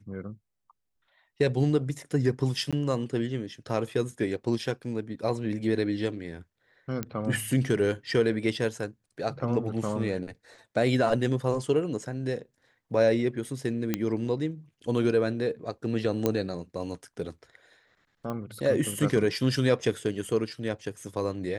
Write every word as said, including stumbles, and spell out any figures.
Bilmiyorum. Ya bunun da bir tık da yapılışını da anlatabileceğim mi? Şimdi tarifi yazdık ya, yapılış hakkında bir, az bir bilgi verebileceğim mi ya? Evet, tamam. Üstünkörü şöyle bir geçersen bir aklımda Tamamdır, bulunsun tamamdır. yani. Belki de anneme falan sorarım da sen de bayağı iyi yapıyorsun. Senin de bir yorumunu alayım. Ona göre ben de aklımı canlanır yani anlat, anlattıkların. Tamamdır, Ya sıkıntı yok zaten. üstünkörü şunu şunu yapacaksın önce, sonra şunu yapacaksın falan diye.